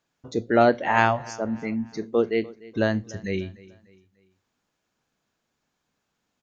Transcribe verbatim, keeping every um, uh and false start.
To blurt out something, to put it bluntly.